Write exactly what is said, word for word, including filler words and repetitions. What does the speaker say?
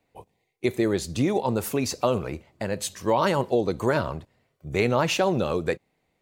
If there is dew on the fleece only, and it's dry on all the ground, then I shall know that